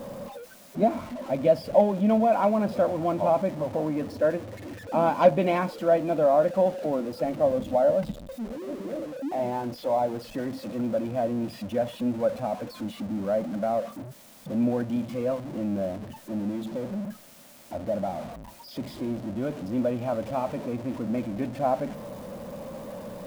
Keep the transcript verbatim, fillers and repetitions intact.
Yeah, I guess. Oh, you know what? I want to start with one topic before we get started. Uh, I've been asked to write another article for the San Carlos Wireless, and so I was curious if anybody had any suggestions what topics we should be writing about in more detail in the in the newspaper. I've got about six days to do it. Does anybody have a topic they think would make a good topic